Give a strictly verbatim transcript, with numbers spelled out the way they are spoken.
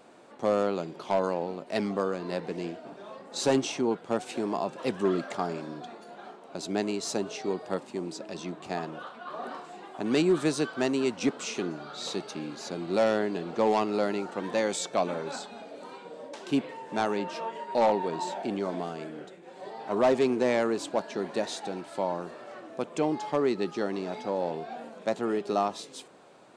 pearl and coral, ember and ebony, sensual perfume of every kind, as many sensual perfumes as you can. And may you visit many Egyptian cities and learn and go on learning from their scholars. Keep marriage always in your mind. Arriving there is what you're destined for, but don't hurry the journey at all. Better it lasts